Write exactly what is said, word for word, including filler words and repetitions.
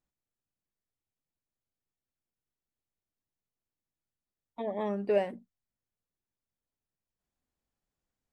嗯嗯，对。